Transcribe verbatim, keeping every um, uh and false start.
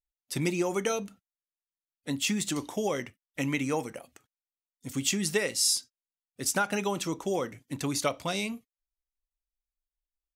to MIDI overdub and choose to record and MIDI overdub. If we choose this, it's not going to go into record until we start playing.